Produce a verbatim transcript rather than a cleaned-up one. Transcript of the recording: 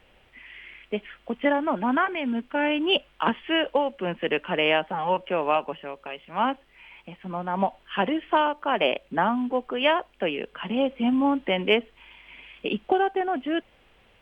でこちらの斜め向かいに明日オープンするカレー屋さんを今日はご紹介します。えその名も春サーカレー南国屋というカレー専門店です。一戸建ての住